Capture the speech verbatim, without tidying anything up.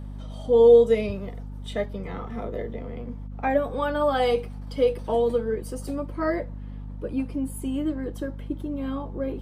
holding, checking out how they're doing. I don't want to like take all the root system apart, but you can see the roots are peeking out right